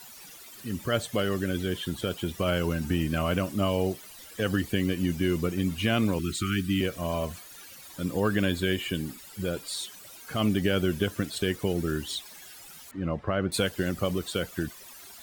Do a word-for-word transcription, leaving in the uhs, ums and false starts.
impressed by organizations such as BioNB. Now, I don't know everything that you do, but in general, this idea of an organization that's come together, different stakeholders, you know, private sector and public sector,